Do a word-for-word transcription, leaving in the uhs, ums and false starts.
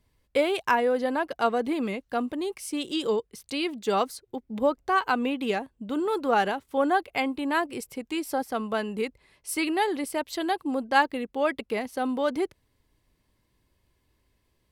एहि आयोजनक अवधिमे कम्पनीक सीईओ स्टीव जॉब्स उपभोक्ता आ मीडिया दुनू द्वारा फोनक एंटीनाक स्थितिसँ सम्बन्धित सिग्नल रिसेप्शनक मुद्दाक रिपोर्टकेँ सम्बोधित।